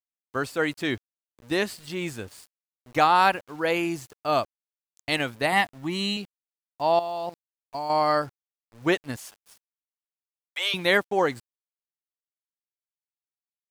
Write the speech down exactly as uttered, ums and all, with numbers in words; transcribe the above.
Verse thirty-two, this Jesus God raised up, and of that we all are witnesses. Being therefore exalted